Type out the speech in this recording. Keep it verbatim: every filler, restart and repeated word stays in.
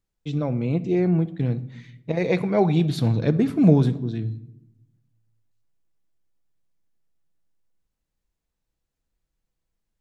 originalmente é muito grande. É, é como é o Gibson, é bem famoso, inclusive.